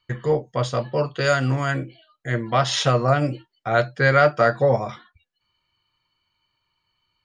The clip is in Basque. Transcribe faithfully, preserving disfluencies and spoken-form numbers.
Eko pasaportea nuen enbaxadan ateratakoa.